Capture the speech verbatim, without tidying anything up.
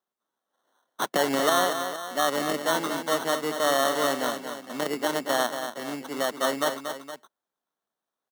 Akainera, garenetan inposatuta dagoena, Amerikan eta penintzilan hainbat